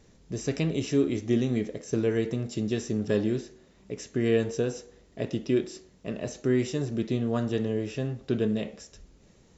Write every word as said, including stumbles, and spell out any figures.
The second issue is dealing with accelerating changes in values, experiences, attitudes and aspirations between one generation to the next.